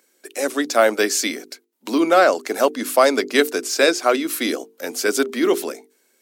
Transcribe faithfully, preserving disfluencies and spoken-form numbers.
every time they see it. Blue Nile can help you find the gift that says how you feel and says it beautifully.